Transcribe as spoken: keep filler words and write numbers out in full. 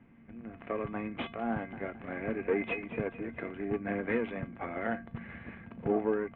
And a fellow named Stein got mad at H E. Tuckett because he didn't have his empire over at